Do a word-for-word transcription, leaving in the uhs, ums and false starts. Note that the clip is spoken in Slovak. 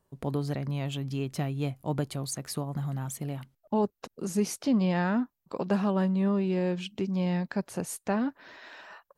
podozrenie, že dieťa je obeťou sexuálneho násilia? Od zistenia k odhaleniu je vždy nejaká cesta.